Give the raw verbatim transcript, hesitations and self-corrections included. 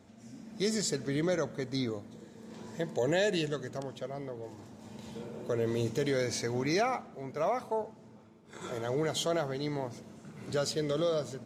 Y ese es el primer objetivo, ¿eh? Poner, y es lo que estamos charlando con, con el Ministerio de Seguridad, un trabajo. En algunas zonas venimos ya haciéndolo de hace